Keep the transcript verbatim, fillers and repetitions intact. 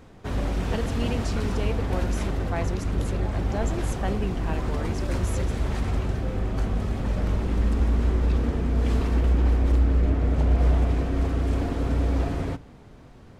At its meeting Tuesday, the Board of Supervisors considered a dozen spending categories for the sixth.